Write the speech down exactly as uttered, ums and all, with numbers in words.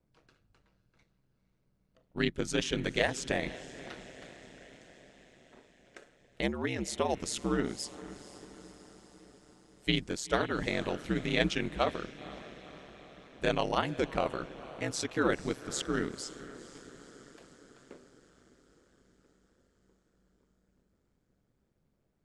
Reposition the gas tank and reinstall the screws. Feed the starter handle through the engine cover. Then align the cover and secure it with the screws.